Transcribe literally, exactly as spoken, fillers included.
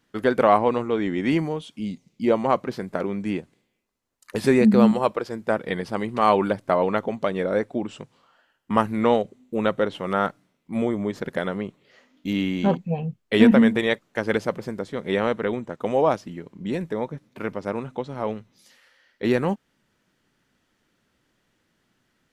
Es que el trabajo nos lo dividimos y, y vamos a presentar un día. Ese día que Ujú. vamos a presentar, en esa misma aula estaba una compañera de curso, más no una persona muy, muy cercana a mí. Y Ok. ella también Ujú. tenía que hacer esa presentación. Ella me pregunta, ¿cómo vas? Y yo, bien, tengo que repasar unas cosas aún. Ella no,